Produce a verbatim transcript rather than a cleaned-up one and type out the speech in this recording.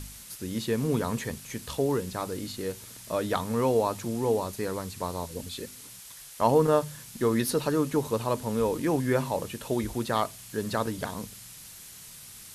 死一些牧羊犬去偷人家的一些呃羊肉啊、猪肉啊这些乱七八糟的东西。然后呢，有一次他就就和他的朋友又约好了去偷一户家人家的羊。